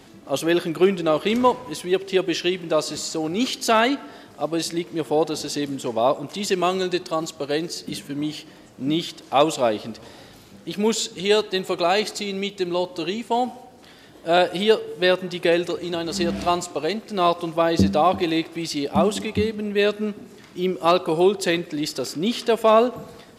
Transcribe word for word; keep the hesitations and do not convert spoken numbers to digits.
Aus welchen Gründen auch immer. Es wird hier beschrieben, dass es so nicht sei, aber es liegt mir vor, dass es eben so war. Und diese mangelnde Transparenz ist für mich nicht ausreichend. Ich muss hier den Vergleich ziehen mit dem Lotteriefonds. Hier werden die Gelder in einer sehr transparenten Art und Weise dargelegt, wie sie ausgegeben werden. Im Alkoholzentrum ist das nicht der Fall.